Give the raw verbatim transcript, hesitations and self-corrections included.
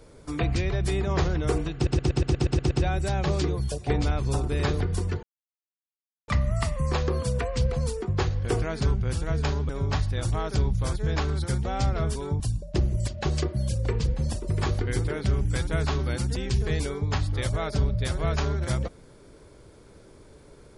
بگیر بیرون آن دادا رویو که نوبل Petrazo, Petrazo, meus terrazo, faz penos que paravo. Petrazo, Petrazo, bati penos, terrazo, terrazo,